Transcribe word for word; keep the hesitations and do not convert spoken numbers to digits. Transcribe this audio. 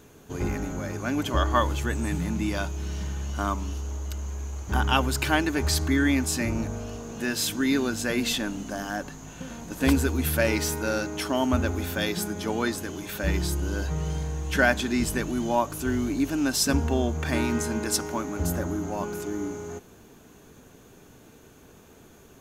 Anyway, Language of Our Heart was written in India. Um, I, I was kind of experiencing this realization that the things that we face, the trauma that we face, the joys that we face, the tragedies that we walk through, even the simple pains and disappointments that we walk through,